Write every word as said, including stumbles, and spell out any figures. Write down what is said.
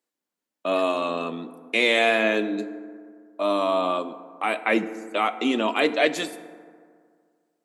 Um, and um, I, I, I, you know, I, I just